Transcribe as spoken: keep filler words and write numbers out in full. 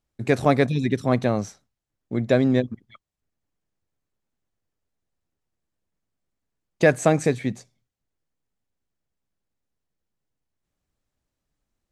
quatre-vingt-quatorze et quatre-vingt-quinze. Où il termine meilleur. quatre, cinq, sept, huit.